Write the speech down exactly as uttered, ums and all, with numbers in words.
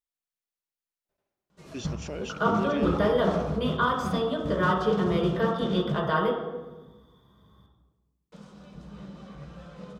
Abdul Mutallab ने आज संयुक्त राज्य अमेरिका की एक अदालत